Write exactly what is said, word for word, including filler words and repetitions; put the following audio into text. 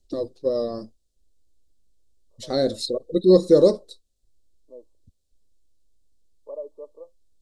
طب آه، مش عارف صراحة، بتقول اختيارات. ماشي. ورقة شفرة،